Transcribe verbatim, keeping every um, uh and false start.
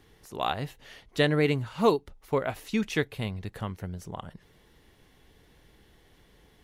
life, generating hope for a future king to come from his line.